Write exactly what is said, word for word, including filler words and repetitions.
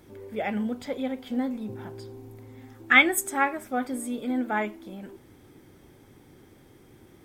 wie eine Mutter ihre Kinder lieb hat. Eines Tages wollte sie in den Wald gehen.